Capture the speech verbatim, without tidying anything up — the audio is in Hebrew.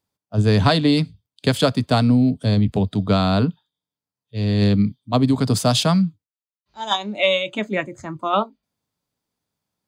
אז היי לי, כיף שאת איתנו מפורטוגל. מה בדיוק את עושה שם? אהלן, כיף להיות איתכם פה.